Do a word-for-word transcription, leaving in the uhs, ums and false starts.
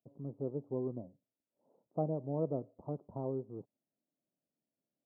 Customer service will remain. Find out more about Park Power's